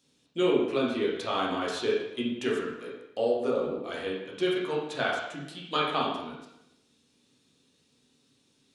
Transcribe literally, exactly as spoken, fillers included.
No, plenty of time, I said indifferently, although I had a difficult task to keep my countenance.